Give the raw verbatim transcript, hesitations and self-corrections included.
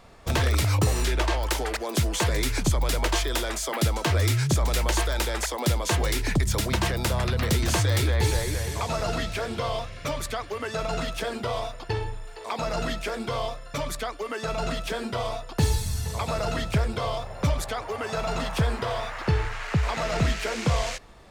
Only the hardcore ones will stay. Some of them are chill and some of them are play. Some of them are stand and some of them are sway. It's a weekender, let me hear you say. I'm on a weekender, come skank with me on a weekender. I'm on a weekender, come skank with me on a weekender. I'm on a weekender, come skank with me on a weekender. I'm on a weekender.